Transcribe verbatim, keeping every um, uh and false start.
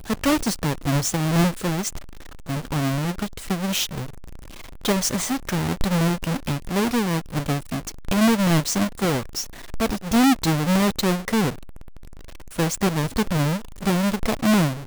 I tried to start from sailing first, went on Margaret feverishly, just as I tried to make an egg ladylike with their feet and with knives and forks, but it didn't do a mortal good. First they laughed at me, then they got me.